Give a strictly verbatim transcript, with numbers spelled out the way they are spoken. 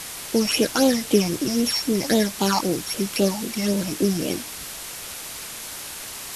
五十二点一四二八五七九五六为一年。